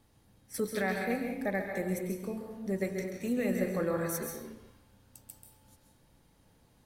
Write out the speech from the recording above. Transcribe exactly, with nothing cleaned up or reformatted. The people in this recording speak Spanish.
Su traje, característico de detective, es de color azul.